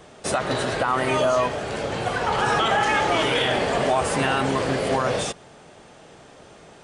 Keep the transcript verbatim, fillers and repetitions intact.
Seconds is down eight oh. Wassian looking for it.